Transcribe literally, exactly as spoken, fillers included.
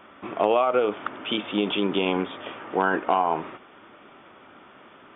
A lot of P C Engine games weren't um,